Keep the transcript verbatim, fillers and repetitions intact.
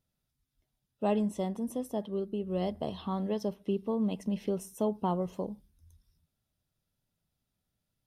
Writing sentences that will be read by hundreds of people makes me feel so powerful.